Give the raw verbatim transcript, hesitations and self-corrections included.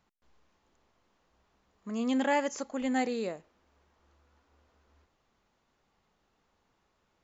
мне не нравится кулинария